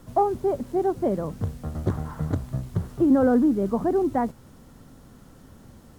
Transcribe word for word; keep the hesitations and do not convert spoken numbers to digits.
once cero cero. Y no lo olvide, coger un taxi.